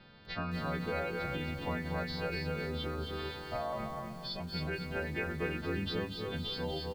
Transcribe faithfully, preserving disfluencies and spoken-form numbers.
something like that. It's an easy point class setting. Those are um, something that I think everybody dreams of, and so